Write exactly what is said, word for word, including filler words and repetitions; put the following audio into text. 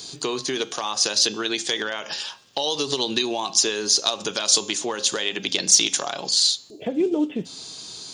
go through the process and really figure out all the little nuances of the vessel before it's ready to begin sea trials. Have you noticed